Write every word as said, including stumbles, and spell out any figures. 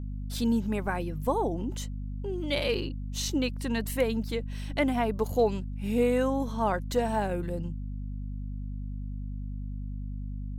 je niet meer waar je woont? Nee, snikte het ventje en hij begon heel hard te huilen.